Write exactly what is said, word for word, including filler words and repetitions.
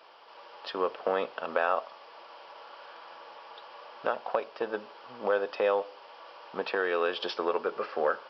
to a point about not quite to the where the tail material is, just a little bit before.